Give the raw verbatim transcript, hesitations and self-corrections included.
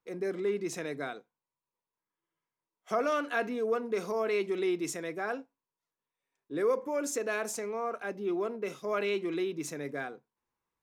e nder leydi Sénégal. Holon adi wonde hoorejo leydi Sénégal? Léopold Sédar Senghor adi wonde hoorejo leydi Sénégal.